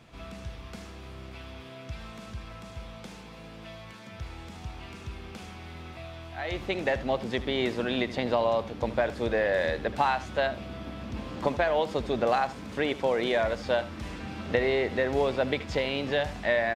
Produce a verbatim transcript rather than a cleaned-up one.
I think that MotoGP has really changed a lot compared to the, the past. Compared also to the last three, four years, uh, there, there was a big change. Uh,